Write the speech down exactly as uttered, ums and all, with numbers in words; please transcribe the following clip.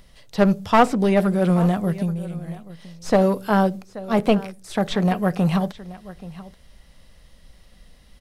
to possibly ever go to a networking meeting. Right? So, uh, so I think uh, structured networking helps.